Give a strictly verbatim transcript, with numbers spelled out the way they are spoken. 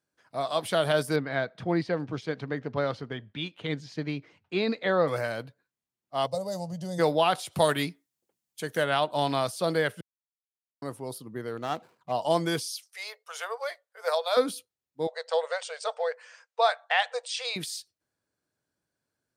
Uh, Upshot has them at twenty-seven percent to make the playoffs if they beat Kansas City in Arrowhead. Uh, by the way, we'll be doing a watch party. Check that out on uh, Sunday afternoon. I don't know if Wilson will be there or not. Uh, on this feed, presumably. Who the hell knows? We'll get told eventually at some point. But at the Chiefs,